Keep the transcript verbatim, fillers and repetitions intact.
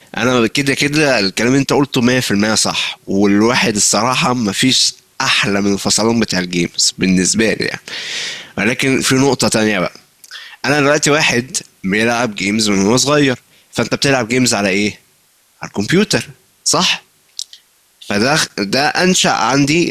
انا كده كده الكلام اللي انت قلته مية في المية صح، والواحد الصراحه مفيش احلى من الفصلان بتاع الجيمز بالنسبه لي يعني. ولكن في نقطه تانية بقى، انا دلوقتي واحد بيلعب جيمز من هو صغير، فانت بتلعب جيمز على ايه؟ على الكمبيوتر صح؟ فده ده انشأ عندي